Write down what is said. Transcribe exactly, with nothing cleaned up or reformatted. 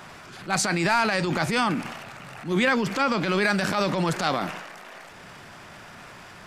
La sanidad, la educación. Me hubiera gustado que lo hubieran dejado como estaba.